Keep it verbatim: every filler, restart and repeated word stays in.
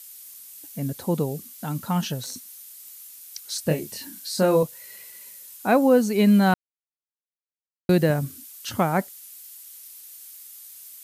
in a total unconscious state. So I was in a good uh, track